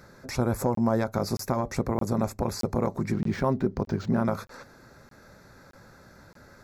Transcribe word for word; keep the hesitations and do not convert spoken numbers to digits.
Reforma, jaka została przeprowadzona w Polsce po roku dziewięćdziesiątym, po tych zmianach